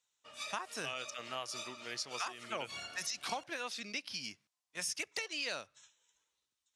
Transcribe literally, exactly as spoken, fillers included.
Warte. Alter, Nasenbluten, wenn ich sowas sehen würde. Der sieht komplett aus wie Niki. Was gibt denn hier?